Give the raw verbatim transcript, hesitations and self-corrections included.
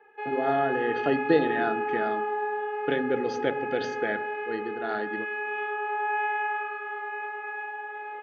Fai bene anche a prenderlo step per step, poi vedrai di